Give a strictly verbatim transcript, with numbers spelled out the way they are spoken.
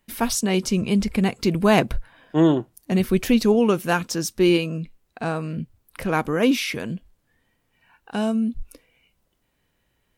fascinating interconnected web. Mm. And if we treat all of that as being um, collaboration, um,